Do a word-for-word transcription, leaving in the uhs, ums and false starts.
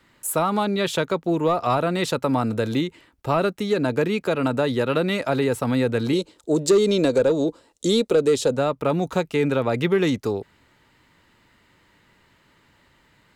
ಸಾಮಾನ್ಯ ಶಕ ಪೂರ್ವ ಆರನೇ ಶತಮಾನದಲ್ಲಿ, ಭಾರತೀಯ ನಗರೀಕರಣದ ಎರಡನೇ ಅಲೆಯ ಸಮಯದಲ್ಲಿ ಉಜ್ಜಯಿನಿ ನಗರವು ಈ ಪ್ರದೇಶದ ಪ್ರಮುಖ ಕೇಂದ್ರವಾಗಿ ಬೆಳೆಯಿತು.